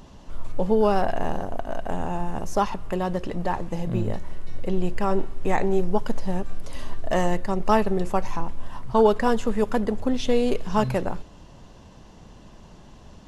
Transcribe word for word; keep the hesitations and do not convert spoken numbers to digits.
وهو صاحب قلادة الإبداع الذهبية اللي كان يعني وقتها كان طاير من الفرحة. هو كان شوف يقدم كل شيء هكذا.